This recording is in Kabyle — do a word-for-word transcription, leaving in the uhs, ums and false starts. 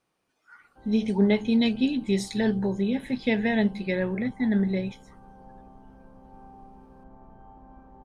Deg tegnatin-agi i d-yesla Lbuḍyaf akabar n tegrawla tanemlayt.